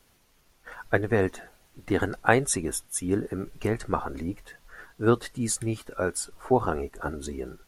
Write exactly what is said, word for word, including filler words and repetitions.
Eine Welt, deren einziges Ziel im Geldmachen liegt, wird dies nicht als vorrangig ansehen.